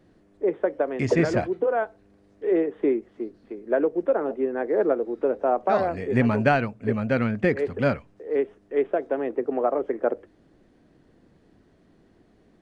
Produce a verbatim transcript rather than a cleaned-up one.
Exactamente. ¿Es esa? La locutora, eh, sí, sí, sí. La locutora no tiene nada que ver, la locutora estaba paga. No, le, le mandaron, le mandaron el texto, es, claro. Es, exactamente, como agarrarse el cartel.